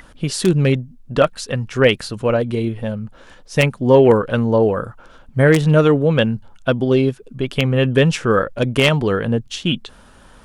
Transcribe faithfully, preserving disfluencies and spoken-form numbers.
He soon made ducks and drakes of what I gave him, sank lower and lower, marries another woman, I believe, became an adventurer, a gambler, and a cheat.